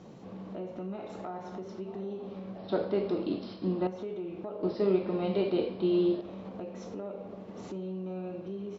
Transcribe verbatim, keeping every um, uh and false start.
As the maps are specifically constructed to each industry, the report also recommended that they explore synergies